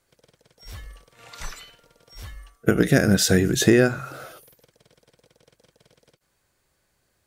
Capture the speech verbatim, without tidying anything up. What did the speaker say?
If we're getting a save, it's here.